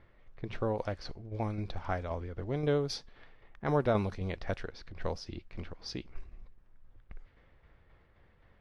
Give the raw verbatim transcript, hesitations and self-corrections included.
Control X one to hide all the other windows, and we're done looking at Tetris. Control C, Control C.